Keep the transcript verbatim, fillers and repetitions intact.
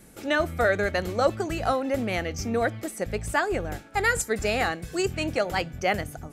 No further than locally owned and managed North Pacific Cellular. And as for Dan, we think you'll like Dennis a